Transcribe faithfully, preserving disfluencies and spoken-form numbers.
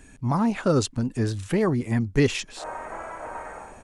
My husband is very ambitious.